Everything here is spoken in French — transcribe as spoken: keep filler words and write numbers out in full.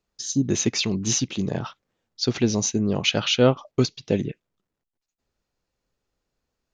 aussi des sections disciplinaires, sauf les enseignants-chercheurs hospitaliers.